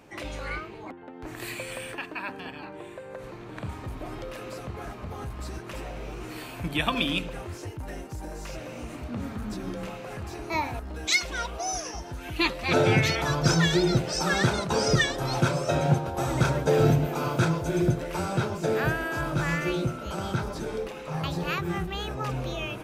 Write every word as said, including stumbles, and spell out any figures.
Yummy.